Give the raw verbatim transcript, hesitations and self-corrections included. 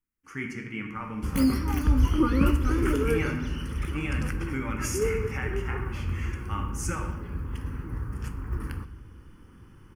creativity and problem solving. and, and we want to stack that cash. Um, so,